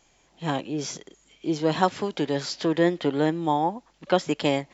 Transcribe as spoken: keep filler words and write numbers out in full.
ya is is will helpful to the student to learn more because they can